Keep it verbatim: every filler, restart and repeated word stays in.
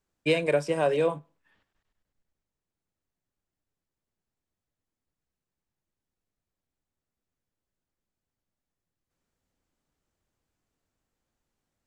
Bien, gracias a Dios.